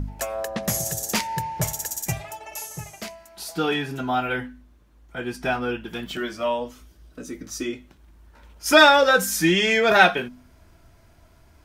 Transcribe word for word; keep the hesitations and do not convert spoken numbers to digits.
Still using the monitor. I just downloaded DaVinci Resolve, as you can see. So let's see what happened.